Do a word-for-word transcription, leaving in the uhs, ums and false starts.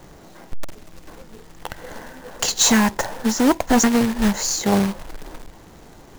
чат звук поставим на всю